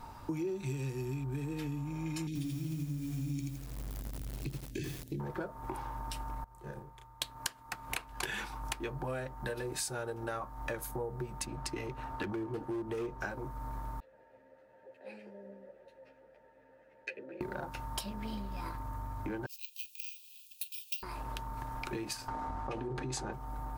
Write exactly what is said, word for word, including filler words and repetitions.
Yeah, yeah, baby. You make up? Yeah. Your boy, Dele signing out. F O B T T A, the movement we day and K B rap. K B rap. You're not. Peace. I'll do a peace sign.